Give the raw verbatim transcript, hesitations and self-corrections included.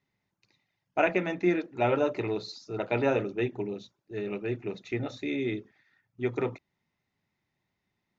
¿Para qué mentir? La verdad que los, la calidad de los vehículos, de los vehículos chinos, sí, yo creo que